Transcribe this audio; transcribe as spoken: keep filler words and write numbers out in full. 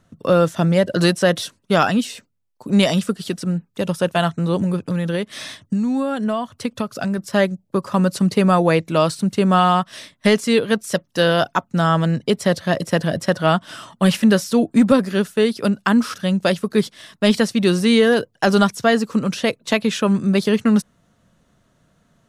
äh, vermehrt, also jetzt seit, ja eigentlich, nee, eigentlich wirklich jetzt im, ja doch seit Weihnachten so um, um den Dreh, nur noch TikToks angezeigt bekomme zum Thema Weight Loss, zum Thema healthy Rezepte, Abnahmen et cetera et cetera et cetera. Und ich finde das so übergriffig und anstrengend, weil ich wirklich, wenn ich das Video sehe, also nach zwei Sekunden check, check ich schon, in welche Richtung das